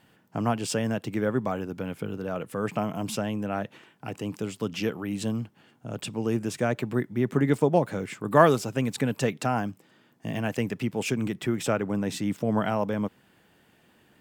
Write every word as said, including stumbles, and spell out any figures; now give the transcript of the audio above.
I'm not just saying that to give everybody the benefit of the doubt at first. I'm, I'm saying that I, I think there's legit reason uh, to believe this guy could be a pretty good football coach. Regardless, I think it's going to take time, and I think that people shouldn't get too excited when they see former Alabama